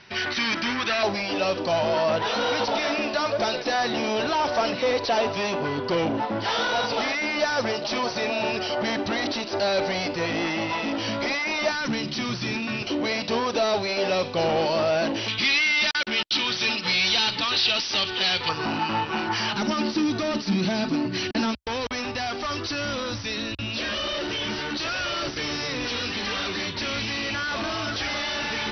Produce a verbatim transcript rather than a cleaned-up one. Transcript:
to do the will of God. Which kingdom can tell you love and H I V will go? But here in choosing, we preach it every day. Here in choosing, we do the will of God. Here in choosing, we are conscious of heaven. I want to go to heaven, and I'm going there from choosing. Choosing, choosing, choosing, choosing, I will choose.